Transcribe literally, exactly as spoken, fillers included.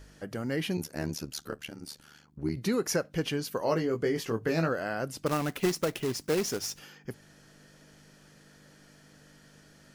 donations and subscriptions. We do accept pitches for audio-based or banner ads, but on a case-by-case basis. If